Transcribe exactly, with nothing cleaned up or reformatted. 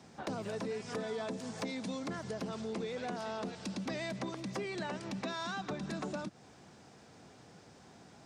අවදේශයන් තිබුණද හමු වෙලා මේ පුංචි ලංකාවට